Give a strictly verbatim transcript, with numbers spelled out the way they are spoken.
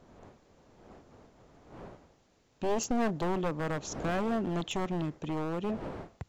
песня доля воровская на черной приоре